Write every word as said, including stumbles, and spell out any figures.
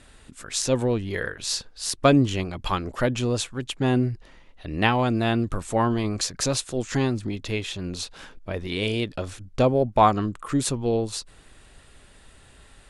for several years, sponging upon credulous rich men, and now and then performing successful transmutations by the aid of double-bottomed crucibles.